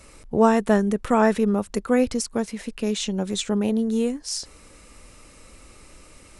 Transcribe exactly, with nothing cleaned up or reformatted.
Why then deprive him of the greatest gratification of his remaining years?